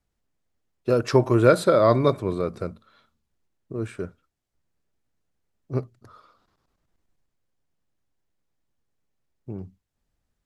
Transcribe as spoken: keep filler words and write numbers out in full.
Ya çok özelse anlatma zaten. Boş ver. Hı.